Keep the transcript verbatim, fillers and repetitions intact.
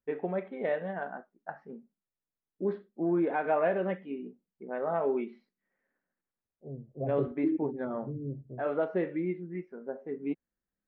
ver como é que é, né? Assim, os, os, a galera, né, que, que vai lá, os, Hum, não é os bispos, não. Isso. É os arcebispos, isso, os arcebispos